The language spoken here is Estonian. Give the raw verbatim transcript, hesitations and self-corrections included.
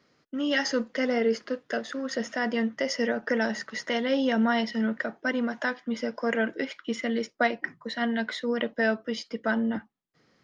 Nii asub Telerist tuttav Suusa staadion Tesero külas, kust ei leia Mae sõnul ka parima tahtmise korral ühtki sellist paika, kus annaks suure peo püsti panna.